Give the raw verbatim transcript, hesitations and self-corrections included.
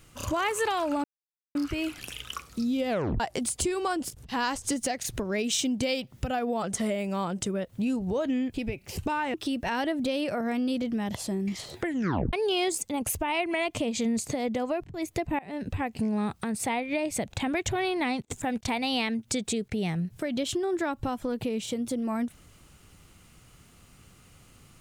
Why is it all lumpy? Yeah, uh, it's two months past its expiration date, but I want to hang on to it. You wouldn't. Keep expired. Keep out of date or unneeded medicines. Unused and expired medications to the Dover Police Department parking lot on Saturday, September twenty-ninth from ten a.m. to two p.m. For additional drop-off locations and more information,